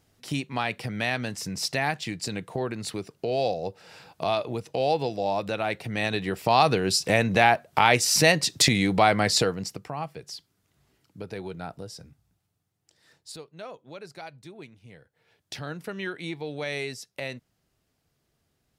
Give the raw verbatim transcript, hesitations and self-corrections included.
keep my commandments and statutes in accordance with all, uh, with all the law that I commanded your fathers, and that I sent to you by my servants the prophets. But they would not listen. So note, what is God doing here? Turn from your evil ways and